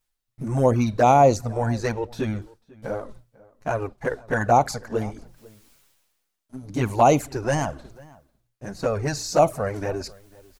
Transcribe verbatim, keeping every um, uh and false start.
the more he dies, the more he's able to uh, kind of par- paradoxically give life to them. And so his suffering that is